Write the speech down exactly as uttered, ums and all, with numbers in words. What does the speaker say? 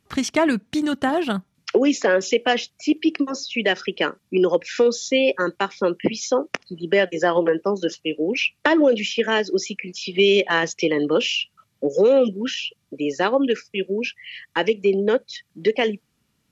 Priska, le pinotage ? Oui, c'est un cépage typiquement sud-africain. Une robe foncée, un parfum puissant qui libère des arômes intenses de fruits rouges. Pas loin du Shiraz, aussi cultivé à Stellenbosch. Rond en bouche, des arômes de fruits rouges avec des notes d'eucalyptus